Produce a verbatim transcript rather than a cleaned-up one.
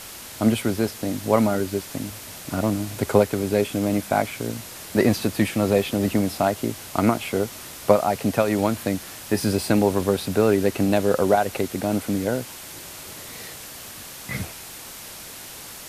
I'm just resisting. What am I resisting? I don't know. The collectivization of manufacture, the institutionalization of the human psyche. I'm not sure. But I can tell you one thing. This is a symbol of reversibility. They can never eradicate the gun from the earth.